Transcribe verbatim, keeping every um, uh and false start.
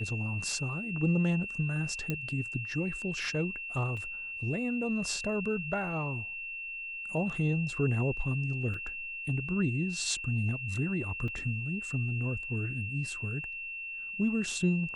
alongside when the man at the masthead gave the joyful shout of "Land on the starboard bow!" All hands were now upon the alert, and a breeze springing up very opportunely from the northward and eastward, we were soon